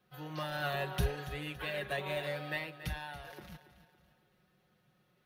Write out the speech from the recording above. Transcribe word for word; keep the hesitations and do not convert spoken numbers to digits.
Fumar, tú sí que te quieres mezclar.